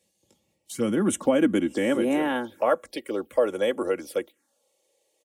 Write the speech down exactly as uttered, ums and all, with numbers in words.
So there was quite a bit of damage. Yeah. Our particular part of the neighborhood is like